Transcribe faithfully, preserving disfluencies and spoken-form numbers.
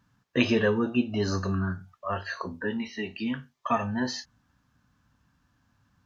agraw-agi i d-iẓeḍmen ɣer tkebbanit-agi qqaren-as